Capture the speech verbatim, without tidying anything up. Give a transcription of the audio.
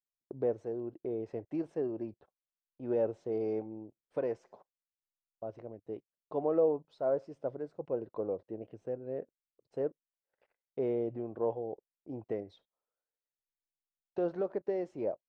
verse, du- eh, sentirse durito y verse mm, fresco, básicamente. ¿Cómo lo sabes si está fresco? Por el color. Tiene que ser, de- ser eh, de un rojo intenso. Entonces, lo que te decía.